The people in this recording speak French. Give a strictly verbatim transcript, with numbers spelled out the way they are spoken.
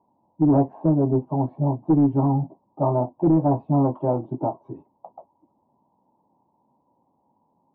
Il accède à des fonctions dirigeantes dans la fédération locale du parti.